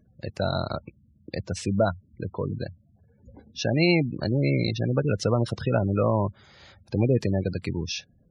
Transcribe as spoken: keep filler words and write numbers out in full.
את, ה, את הסיבה לכל זה. שאני, אני, שאני באתי לצבא מלכתחילה, אני לא, תמיד הייתי נגד הכיבוש.